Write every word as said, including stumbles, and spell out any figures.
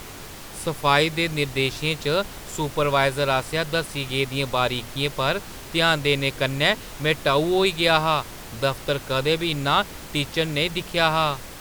सफाई दे निर्देशें च सुपरवाइज़र आसेआ दस्सी गेदियें बरीकियें पर ध्यान देने कन्नै में टऊ होई गेआ हा। दफतर कदें बी इन्ना टिचन नेईं दिक्खेआ हा!